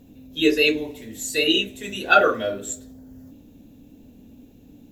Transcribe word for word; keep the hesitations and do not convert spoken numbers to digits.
He is able to save to the uttermost